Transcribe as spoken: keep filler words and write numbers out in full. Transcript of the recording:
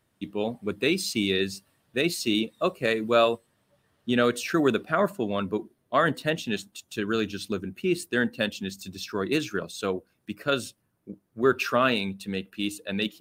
people, what they see is they see, okay, well, you know, it's true we're the powerful one, but our intention is to really just live in peace. Their intention is to destroy Israel. So because we're trying to make peace and they